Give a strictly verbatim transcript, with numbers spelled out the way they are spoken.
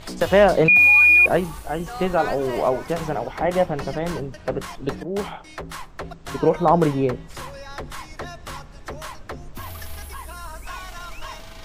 انت فاهم عايز عايز تزعل او او تحزن او حاجه، فانت فاهم انت بت... بتروح بتروح لعمرو دياب.